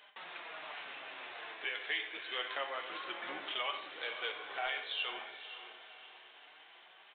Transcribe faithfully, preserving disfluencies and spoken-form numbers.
Their faces were covered with the blue cloth and the eyes showed